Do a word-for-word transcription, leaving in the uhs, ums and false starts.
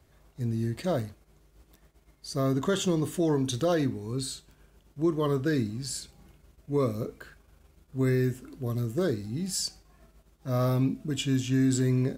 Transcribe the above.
in the U K. So the question on the forum today was, would one of these work with one of these, um, which is using